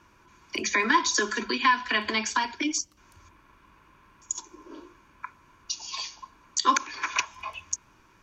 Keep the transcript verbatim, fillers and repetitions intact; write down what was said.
Thanks very much. So could we have, could I have the next slide, please? Oh.